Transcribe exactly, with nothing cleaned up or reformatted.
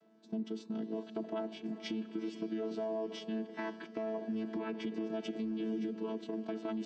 Współczesnego, kto płaci, ci, którzy studiują zaocznie, a kto nie płaci, to znaczy inni ludzie płacą, tak zwani